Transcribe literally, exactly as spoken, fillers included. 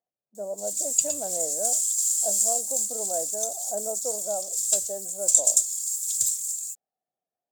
De la mateixa manera, es van comprometre a no atorgar patents d'acord.